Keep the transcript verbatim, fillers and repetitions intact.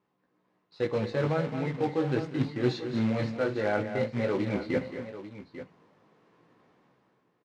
Se conservan muy pocos vestigios y muestras de arte merovingio.